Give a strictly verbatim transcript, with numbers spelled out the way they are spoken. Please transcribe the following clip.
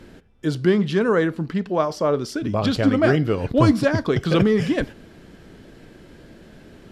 is being generated from people outside of the city. Bond Just County, do the math. Greenville. Well, exactly. Because, I mean, again,